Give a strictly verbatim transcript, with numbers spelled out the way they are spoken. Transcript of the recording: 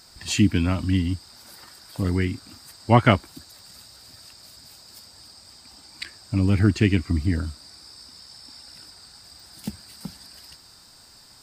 the sheep and not me. So I wait. Walk up. I'm going to let her take it from here.